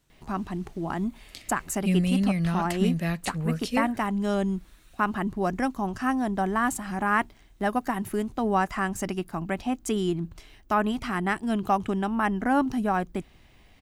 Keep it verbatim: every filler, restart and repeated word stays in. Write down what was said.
ความผันผวนจากเศรษฐกิจที่ถดถอยจากวิกฤตด้านการเงินความผันผวนเรื่องของค่าเงินดอลลาร์สหรัฐแล้วก็การฟื้นตัวทางเศรษฐกิจของประเทศจีนตอนนี้ฐานะเงินกองทุนน้ำมันเริ่มทยอยติด